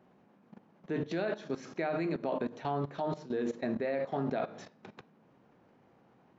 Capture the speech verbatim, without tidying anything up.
The judge was scowling about the town councillors and their conduct.